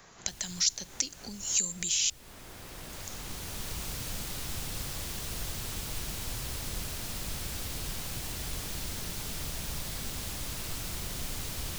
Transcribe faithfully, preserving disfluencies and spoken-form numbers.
потому что ты уебище.